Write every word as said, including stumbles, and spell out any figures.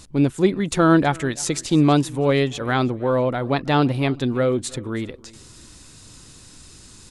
When the fleet returned after its sixteen months voyage around the world, I went down to Hampton Roads to greet it.